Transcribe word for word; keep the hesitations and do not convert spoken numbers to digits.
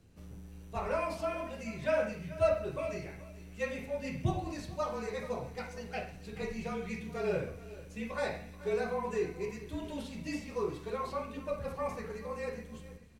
par l'ensemble des jeunes et du peuple vendéen, qui avaient fondé beaucoup d'espoir dans les réformes, car c'est vrai ce qu'a dit Jean-Louis tout à l'heure. C'est vrai que la Vendée était tout aussi désireuse que l'ensemble du peuple français, que les Vendéens étaient tous